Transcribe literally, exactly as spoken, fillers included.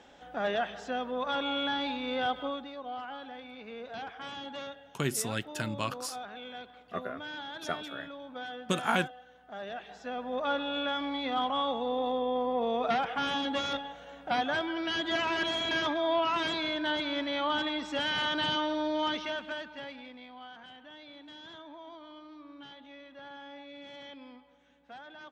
Equates to like ten bucks. Okay, sounds right. But I.